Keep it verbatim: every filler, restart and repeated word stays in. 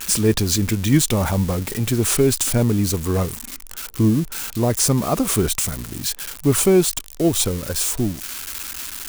These letters introduced our humbug into the first families of Rome, who, like some other first families, were first also as fools.